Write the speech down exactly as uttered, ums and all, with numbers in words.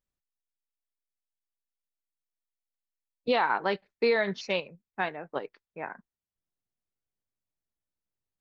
Yeah, like fear and shame, kind of like, yeah.